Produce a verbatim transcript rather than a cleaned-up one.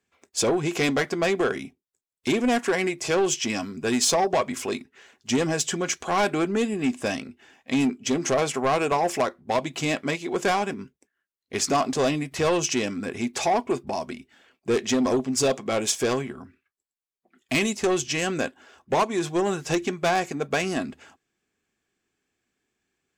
So he came back to Mayberry. Even after Andy tells Jim that he saw Bobby Fleet, Jim has too much pride to admit anything, and Jim tries to write it off like Bobby can't make it without him. It's not until Andy tells Jim that he talked with Bobby that Jim opens up about his failure. Andy tells Jim that Bobby is willing to take him back in the band,